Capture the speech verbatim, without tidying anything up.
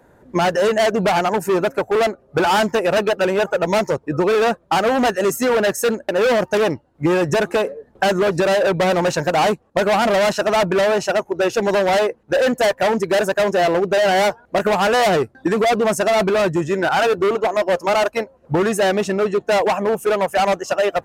mahadcelin aad u baahan aan u fiido dadka kulan bilcaanta iyo ragga dhalinyarta dhammaantood iyo duqeyda aan ugu mahadcelin si wanaagsan inay u hortageen geeda jarka aad loo jaray ee baahan oo meeshan ka dhacay marka waxaan rabaa shaqada bilaaway shaqo ku daysho mudan waaye the entire county Garissa county ayaa lagu dayanayaa marka waxaan leeyahay idinku aad u ma shaqada bilaaway joojina anaga dawladda wax noo qabato ma arkin booliis ayaa meeshan noo joogta wax nagu filan oo fiican oo shaqo